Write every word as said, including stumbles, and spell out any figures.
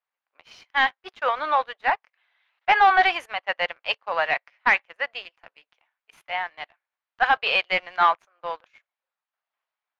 Heh, birçoğunun olacak. Ben onlara hizmet ederim ek olarak. Herkese değil tabii ki. İsteyenlere. Daha bir ellerinin altında olur.